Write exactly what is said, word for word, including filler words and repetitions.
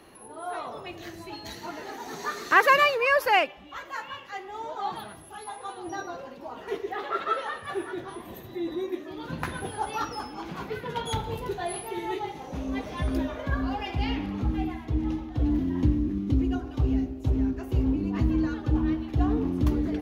Asan ang music? Ah, dapat ano? Sayaw ka muna ba?